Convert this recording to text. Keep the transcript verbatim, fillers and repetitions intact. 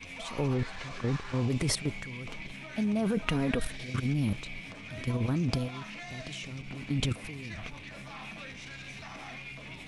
She always covered her with this retort and never tired of hearing it, until one day Patty sharply interfered.